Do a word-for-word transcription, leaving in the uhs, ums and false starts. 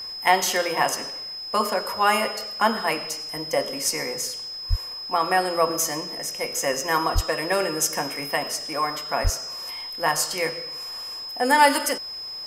and Shirley Hazzard. Both are quiet, unhyped, and deadly serious. While Marilynne Robinson, as Kate says, now much better known in this country thanks to the Orange Prize last year. And then I looked at